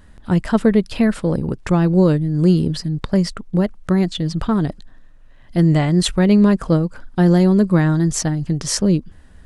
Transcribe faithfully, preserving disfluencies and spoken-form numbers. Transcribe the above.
I covered it carefully with dry wood and leaves and placed wet branches upon it, and then, spreading my cloak, I lay on the ground and sank into sleep.